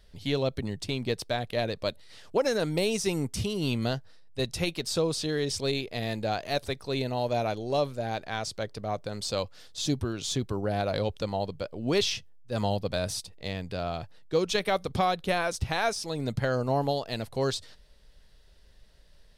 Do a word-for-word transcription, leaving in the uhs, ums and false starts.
heal up and your team gets back at it. But what an amazing team that take it so seriously and uh, ethically and all that. I love that aspect about them. So super, super rad. I hope them all the best. Wish them all the best. And uh, go check out the podcast, Hassling the Paranormal. And, of course,